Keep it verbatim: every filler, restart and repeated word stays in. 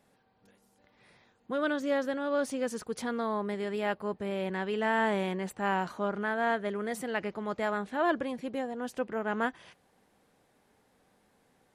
Muy buenos días de nuevo. Sigues escuchando Mediodía COPE en Ávila en esta jornada de lunes en la que, como te avanzaba al principio de nuestro programa,